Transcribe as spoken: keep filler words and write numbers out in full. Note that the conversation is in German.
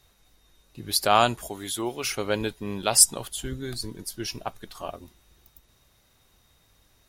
Die bis dahin provisorisch verwendeten Lastenaufzüge sind inzwischen abgetragen.